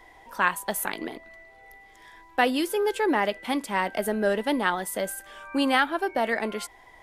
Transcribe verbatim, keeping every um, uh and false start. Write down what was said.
class assignment. By using the dramatic pentad as a mode of analysis, we now have a better understanding